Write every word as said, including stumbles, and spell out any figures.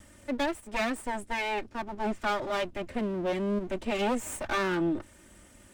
My best guess is they probably felt like they couldn't win the case. Um,